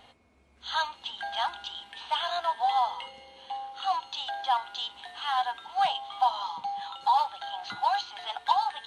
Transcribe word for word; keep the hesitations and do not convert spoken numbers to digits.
Humpty Dumpty sat on a wall. Humpty Dumpty had a great fall. All the king's horses and all the